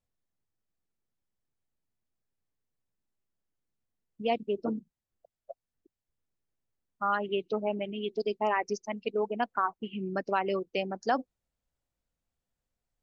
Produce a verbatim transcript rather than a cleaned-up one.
यार ये तो, हाँ ये तो है, मैंने ये तो देखा है, राजस्थान के लोग है ना काफी हिम्मत वाले होते हैं मतलब।